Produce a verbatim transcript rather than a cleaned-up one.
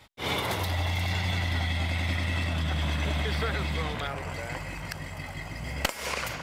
Just trying to throw him out of the back.